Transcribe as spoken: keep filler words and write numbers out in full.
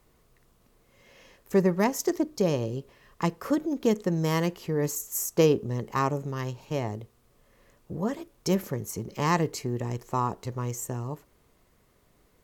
For the rest of the day, I couldn't get the manicurist's statement out of my head. What a difference in attitude, I thought to myself.